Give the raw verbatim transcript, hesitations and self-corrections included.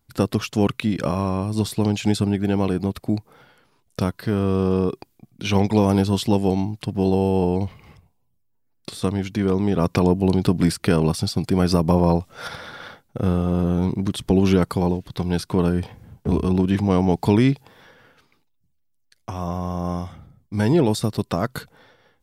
táto štvorky a zo slovenčiny som nikdy nemal jednotku, tak e, žonglovanie so slovom, to bolo, to sa mi vždy veľmi rátalo, bolo mi to blízke a vlastne som tým aj zabával e, buď spolužiakov, alebo potom neskôr aj ľudí v mojom okolí. A menilo sa to tak,